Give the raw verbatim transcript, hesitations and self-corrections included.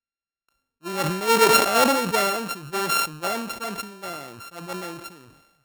We have made it all the way down to verse one twenty-nine, Psalm one nineteen.